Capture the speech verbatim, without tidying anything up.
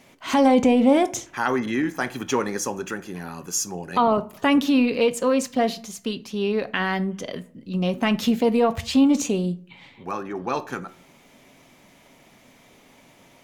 Hello, David. How are you? Thank you for joining us on the Drinking Hour this morning. Oh, thank you. It's always a pleasure to speak to you. And, you know, thank you for the opportunity. Well, you're welcome.